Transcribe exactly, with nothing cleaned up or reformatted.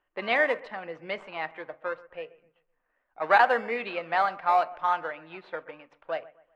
The narrative tone is missing after the first page, a rather moody and melancholic pondering usurping its place.